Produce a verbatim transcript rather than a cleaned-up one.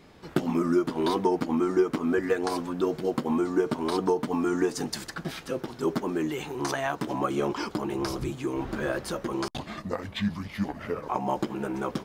Pour me le prendre, pour me le pour me le pour pour me le prendre, pour me le c'est tout pour pour me le pour moi young pour les envions peut être pour I'm a